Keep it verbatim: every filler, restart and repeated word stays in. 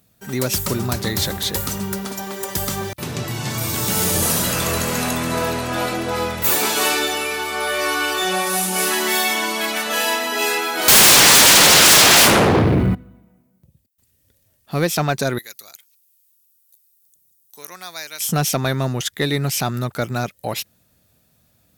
દિવસ સ્કૂલમાં જઈ શકશે. હવે સમાચાર વિગતવાર. કોરોના વાયરસના સમયમાં મુશ્કેલીનો સામનો કરનાર ઓસ્ટ્રેલિયા